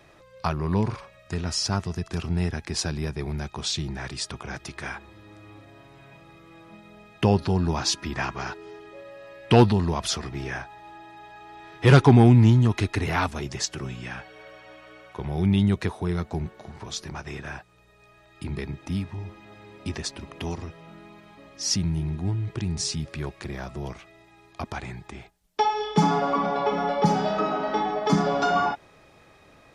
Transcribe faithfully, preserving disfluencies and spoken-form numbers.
al olor del asado de ternera que salía de una cocina aristocrática. Todo lo aspiraba, todo lo absorbía. Era como un niño que creaba y destruía, como un niño que juega con cubos de madera, inventivo y destructor, sin ningún principio creador aparente.